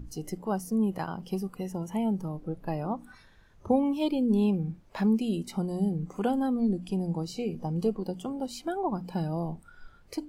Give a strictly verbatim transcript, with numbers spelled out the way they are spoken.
이제 듣고 왔습니다. 계속해서 사연 더 볼까요? 봉혜리님, 밤디, 저는 불안함을 느끼는 것이 남들보다 좀 더 심한 것 같아요. 특,